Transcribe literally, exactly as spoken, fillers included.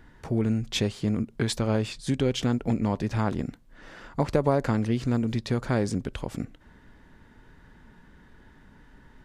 Polen, Tschechien und Österreich, Süddeutschland und Norditalien. Auch der Balkan, Griechenland und die Türkei sind betroffen.